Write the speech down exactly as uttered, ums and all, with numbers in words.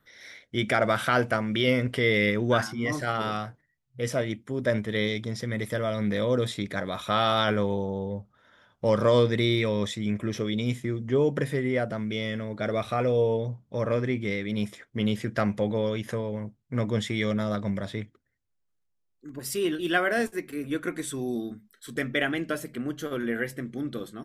Y Carvajal también, que hubo así Vamos. esa, esa disputa entre quién se merecía el Balón de Oro, si Carvajal o, o Rodri o si incluso Vinicius. Yo prefería también o Carvajal o, o Rodri que Vinicius. Vinicius tampoco hizo, no consiguió nada con Brasil. Pues sí, y la verdad es de que yo creo que su, su temperamento hace que mucho le resten puntos, ¿no?